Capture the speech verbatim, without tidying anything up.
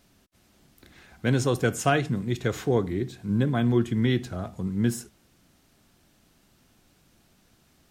Wenn es aus der Zeichnung nicht hervorgeht, nimm ein Multimeter und miss